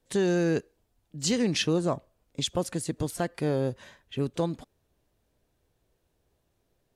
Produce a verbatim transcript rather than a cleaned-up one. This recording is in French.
te dire une chose, et je pense que c'est pour ça que j'ai autant de